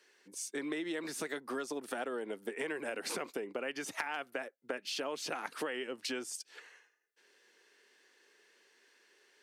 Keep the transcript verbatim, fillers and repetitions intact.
And maybe I'm just like a grizzled veteran of the internet or something, but I just have that, that shell shock, right, of just